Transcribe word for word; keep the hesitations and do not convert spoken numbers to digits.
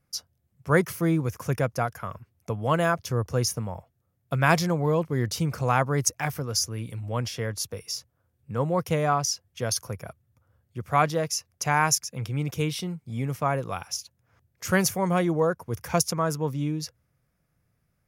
Break free with ClickUp dot com, the one app to replace them all. Imagine a world where your team collaborates effortlessly in one shared space. No more chaos, just ClickUp. Your projects, tasks, and communication unified at last. Transform how you work with customizable views,